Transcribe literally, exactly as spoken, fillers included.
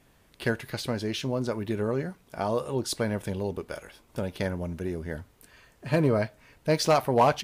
character customization ones that we did earlier. I'll, I'll explain everything a little bit better than I can in one video here. Anyway, thanks a lot for watching.